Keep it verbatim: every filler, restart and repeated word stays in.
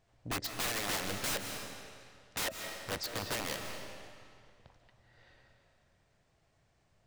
be expanding on a bit. Let's continue.